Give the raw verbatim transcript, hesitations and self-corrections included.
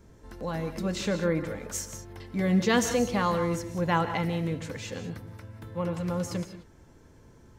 like with sugary drinks. You're ingesting calories without any nutrition. One of the most important